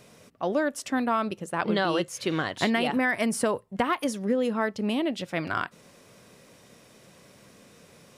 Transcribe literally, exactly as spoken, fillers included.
alerts turned on because that would no, be it's too much. a nightmare. Yeah. And so that is really hard to manage if I'm not.